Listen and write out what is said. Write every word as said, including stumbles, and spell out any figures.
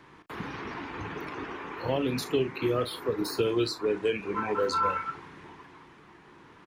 All in-store kiosks for the service were then removed as well.